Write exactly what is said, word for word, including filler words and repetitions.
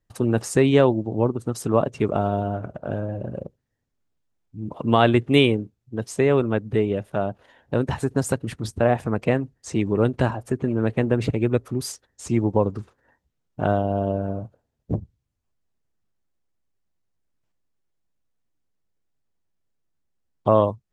النفسية، وبرضه في نفس الوقت يبقى آه، مع الاتنين، النفسية والمادية. فلو انت حسيت نفسك مش مستريح في مكان سيبه، لو انت حسيت ان المكان ده مش هيجيب لك فلوس سيبه برضه. آه. اه.